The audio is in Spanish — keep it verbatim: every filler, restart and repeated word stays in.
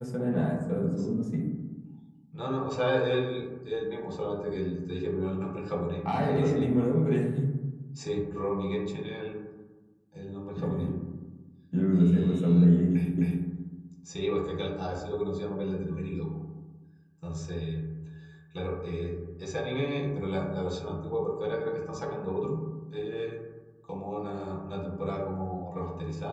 No suena nada eso del segundo, sí. No, no, o sea, el, el mismo, solamente que el- te dije primero el nombre en japonés y Ah, es el mismo nombre. sí, Rurouni Kenshin es el, el nombre en japonés. Yo lo conocía por Y Samurai X. sí, pues que acá así lo conocíamos acá en Latinoamérica, po. Entonces, claro, eh, ese anime, pero la, la versión antigua, porque ahora creo que están sacando otro, eh, como una, una temporada como remasterizada.